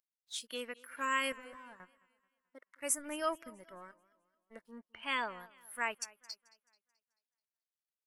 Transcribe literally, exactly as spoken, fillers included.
She gave a cry of alarm, but presently opened the door, looking pale and frightened.